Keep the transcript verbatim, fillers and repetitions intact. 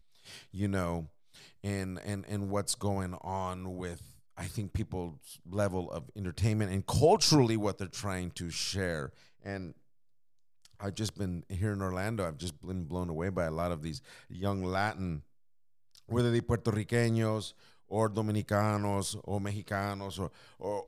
you know, and, and, and what's going on with, I think, people's level of entertainment and culturally what they're trying to share. And I've just been here in Orlando, I've just been blown away by a lot of these young Latin, whether they Puerto Ricanos or Dominicanos or Mexicanos or, or